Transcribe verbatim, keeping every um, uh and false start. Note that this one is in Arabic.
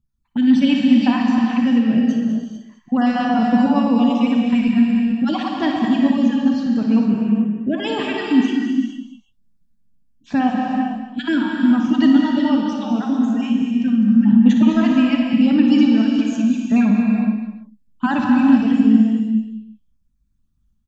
أنا شايف إن ده أحسن حاجة دلوقتي، و وهو ولا فاهم حاجة ولا حتى هتلاقيه هو ذات نفسه جرّبه ولا أي حاجة من دي. فأنا المفروض إن أنا أدوّر أصلًا وراهم إزاي؟ أنت م مش كل واحد بي بيعمل فيديو ويحط لي السي في بتاعه، هاعرف منين هو دارس إيه؟